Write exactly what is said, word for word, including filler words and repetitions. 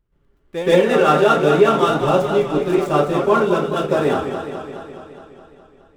તેણે રાજા દરિયા માલધાસની પુત્રી સાથે પણ લગ્ન કર્યા.